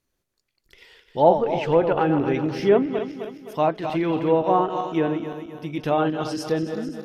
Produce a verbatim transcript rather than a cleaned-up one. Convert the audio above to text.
Brauche ich heute einen Regenschirm? Fragte Theodora ihren digitalen Assistenten.